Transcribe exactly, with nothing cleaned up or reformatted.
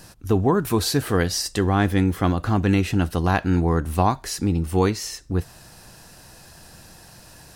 The word vociferous, deriving from a combination of the Latin word vox, meaning voice, with